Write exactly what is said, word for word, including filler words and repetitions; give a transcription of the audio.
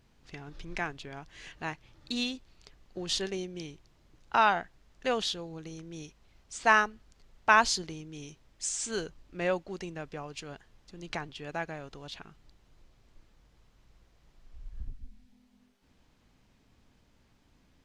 凭凭感觉。来，一五十厘米，二六十五厘米，三八十厘米，四没有固定的标准，就你感觉大概有多长？